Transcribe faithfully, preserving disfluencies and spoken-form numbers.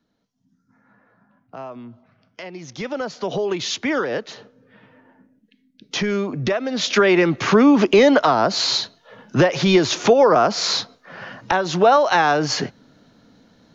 Um, and he's given us the Holy Spirit to demonstrate and prove in us that he is for us, as well as